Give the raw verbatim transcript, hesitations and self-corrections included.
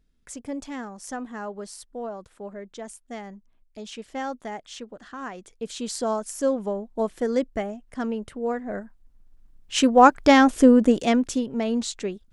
Lexington Town somehow was spoiled for her just then, and she felt that she would hide if she saw Silvio or Felipe coming toward her. She walked down through the empty main street,